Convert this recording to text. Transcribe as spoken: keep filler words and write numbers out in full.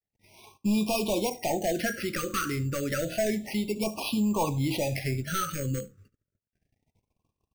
預計在一九九七至九八年度有開支的一千個以上其他項目。